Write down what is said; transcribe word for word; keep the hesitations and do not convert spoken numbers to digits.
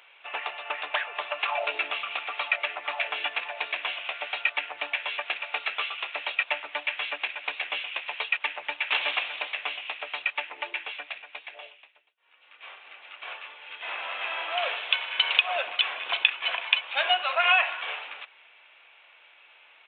全都走开！